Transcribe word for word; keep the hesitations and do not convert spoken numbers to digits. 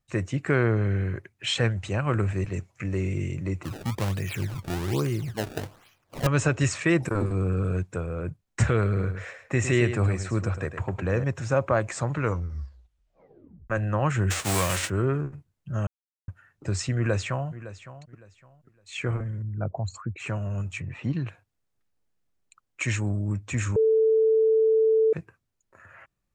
Je t'ai dit que j'aime bien relever les, les, les défis dans les jeux vidéo et D'accord. ça me satisfait de, de, de- d'essayer de résoudre des problèmes et tout ça. Par exemple, maintenant je joue à un jeu euh, de simulation sur une- la construction d'une ville. Tu joues, tu joues.